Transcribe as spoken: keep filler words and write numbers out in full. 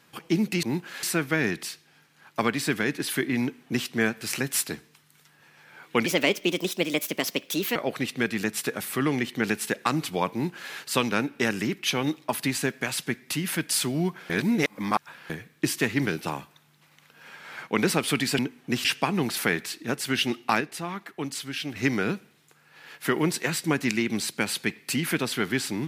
in dieser Welt. Aber diese Welt ist für ihn nicht mehr das Letzte. Und diese Welt bietet nicht mehr die letzte Perspektive. Auch nicht mehr die letzte Erfüllung, nicht mehr letzte Antworten, sondern er lebt schon auf diese Perspektive zu, ist der Himmel da. Und deshalb so dieses nicht Spannungsfeld ja, zwischen Alltag und zwischen Himmel. Für uns erstmal die Lebensperspektive, dass wir wissen,